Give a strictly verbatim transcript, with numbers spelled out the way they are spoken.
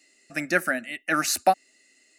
something different. It, it responds